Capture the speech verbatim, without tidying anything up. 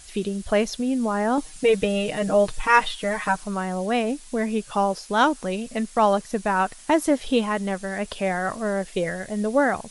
feeding place, meanwhile, may be an old pasture half a mile away, where he calls loudly and frolics about as if he had never a care or a fear in the world.